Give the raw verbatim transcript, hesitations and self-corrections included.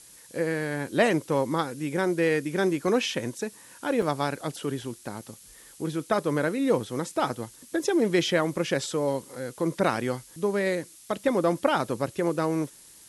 eh, lento ma di, grande, di grandi conoscenze, arrivava al suo risultato. Un risultato meraviglioso, una statua. Pensiamo invece a un processo eh, contrario, dove partiamo da un prato, partiamo da un,